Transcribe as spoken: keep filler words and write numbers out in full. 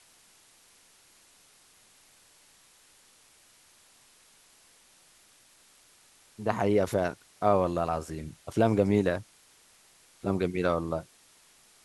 ده حقيقة فعلا. اه والله العظيم افلام جميلة. افلام جميلة والله.